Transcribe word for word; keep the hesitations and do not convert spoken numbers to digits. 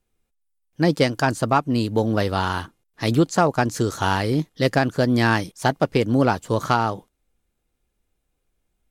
ในแจงการฉบับนี้บ่งไว้ว่าให้หยุดเศร้าการซื้อขายและการเคลื่อนย้ายสัตว์ประเภทมูล่าชั่วคราว